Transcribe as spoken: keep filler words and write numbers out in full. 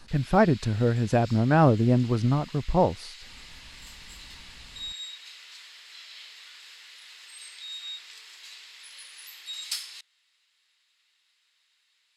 confided to her his abnormality and was not repulsed.